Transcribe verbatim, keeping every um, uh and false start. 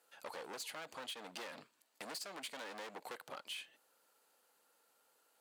Okay, let's try punching again. And this time we're just going to enable quick punch.